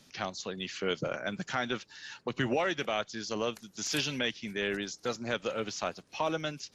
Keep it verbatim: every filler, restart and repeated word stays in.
council any further. And the kind of, what we're worried about is a lot of the decision making there is doesn't have the oversight of Parliament.